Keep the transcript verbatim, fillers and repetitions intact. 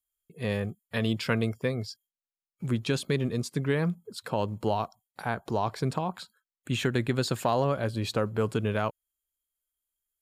and any trending things. We just made an Instagram. It's called Block at Blocks and Talks. Be sure to give us a follow as we start building it out.